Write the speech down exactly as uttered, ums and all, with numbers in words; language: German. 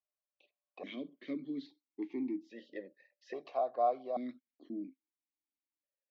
Der Hauptcampus befindet sich in Setagaya-ku.